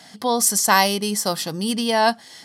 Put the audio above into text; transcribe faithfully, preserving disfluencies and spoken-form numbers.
people, society, social media,